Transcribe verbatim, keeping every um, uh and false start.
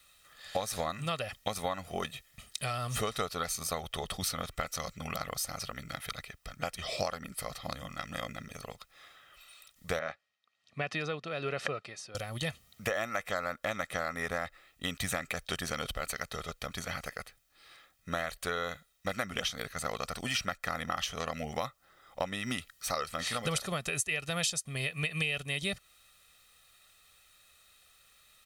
Az van, Na de. az van, hogy um, föltöltöd ezt az autót huszonöt perc alatt nulláról százra mindenféleképpen. Lehet, hogy harminc alatt, ha nagyon nem, nagyon nem megy a dolog. De... Mert hogy az autó előre fölkészül rá, ugye? De ennek, ellen, ennek ellenére én tizenkettő-tizenöt perceket töltöttem, tizenheteket. Mert, mert nem üresen érkezel oda. Tehát úgyis meg kell állni másfél óra múlva, ami mi? száz ötven kilométer. De most komolyan, ezt érdemes ezt mérni egyéb?